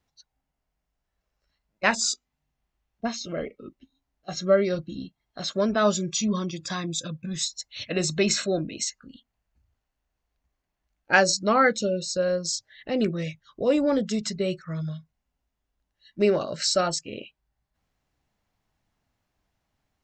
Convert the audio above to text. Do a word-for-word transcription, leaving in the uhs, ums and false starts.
That's that's very O P. That's very O P. That's one thousand two hundred times a boost in his base form, basically. As Naruto says, anyway, what do you want to do today, Kurama? Meanwhile, Sasuke.